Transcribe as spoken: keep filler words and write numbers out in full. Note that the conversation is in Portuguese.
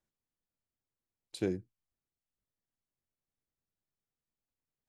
Sei.